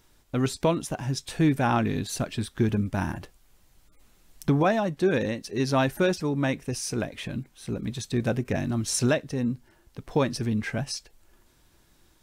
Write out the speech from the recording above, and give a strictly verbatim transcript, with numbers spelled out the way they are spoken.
a response that has two values such as good and bad. The way I do it is I first of all make this selection. So let me just do that again. I'm selecting the points of interest.